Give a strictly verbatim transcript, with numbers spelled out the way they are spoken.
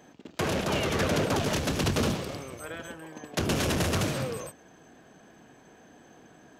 अरे अरे नहीं